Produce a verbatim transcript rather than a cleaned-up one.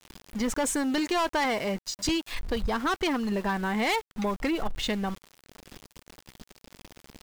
जिसका सिंबल क्या होता है एच जी। तो यहाँ पे हमने लगाना है मर्करी, ऑप्शन नंबर